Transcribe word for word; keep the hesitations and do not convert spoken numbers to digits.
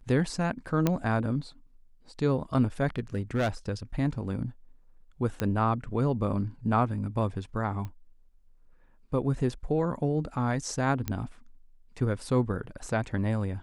There sat Colonel Adams, still unaffectedly dressed as a pantaloon, with the knobbed whalebone nodding above his brow, but with his poor old eyes sad enough to have sobered a Saturnalia.